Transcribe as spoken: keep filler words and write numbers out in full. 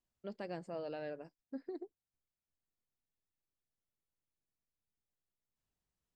No está cansado, la verdad.